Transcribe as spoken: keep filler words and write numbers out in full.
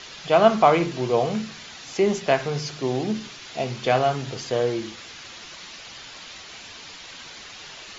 Jalan Pari Burong, Saint Stephen's School, and Jalan Berseri.